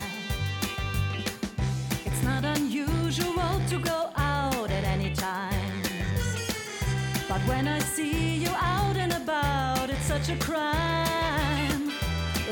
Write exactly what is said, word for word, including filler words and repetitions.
It's not unusual to go out at any time, but when I see you out and about, it's such a crime.